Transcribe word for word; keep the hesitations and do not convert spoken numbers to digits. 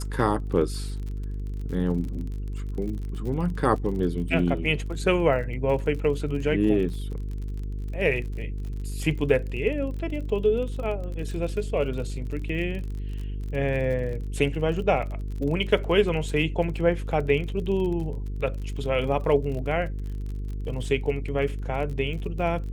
capas, né? Um, tipo, um, tipo uma capa mesmo de... É, capinha tipo de celular, igual foi pra você do Joy-Con. Isso. É, é, se puder ter, eu teria todos esses acessórios, assim, porque é, sempre vai ajudar. A única coisa, eu não sei como que vai ficar dentro do... Da, tipo, você vai levar pra algum lugar, eu não sei como que vai ficar dentro da